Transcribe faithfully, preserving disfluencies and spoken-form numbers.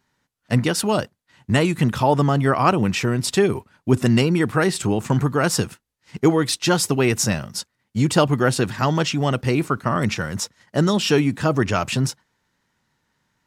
And guess what? Now you can call them on your auto insurance too with the Name Your Price tool from Progressive. It works just the way it sounds. You tell Progressive how much you want to pay for car insurance, and they'll show you coverage options.